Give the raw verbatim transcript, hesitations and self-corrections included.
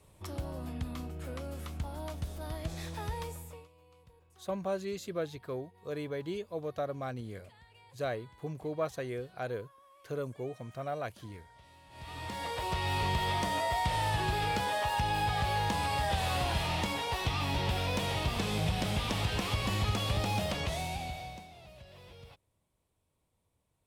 सम्भाजी शिवाजीखौ ओरैबायदि अवतार मानियो जाय भुमखौ बासायो आरो धोरोमखौ हमथाना लाखियो।